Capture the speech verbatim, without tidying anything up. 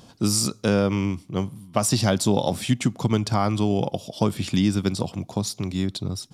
Das ist, ähm, ne, was ich halt so auf YouTube-Kommentaren so auch häufig lese, wenn es auch um Kosten geht. Das